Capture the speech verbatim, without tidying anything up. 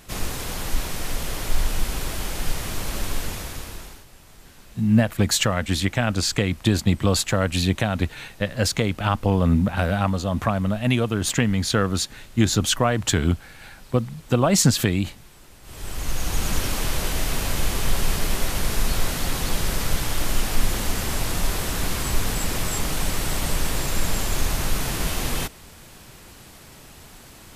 Netflix charges, you can't escape Disney Plus charges, you can't uh, escape Apple and uh, Amazon Prime and any other streaming service you subscribe to. But the license fee,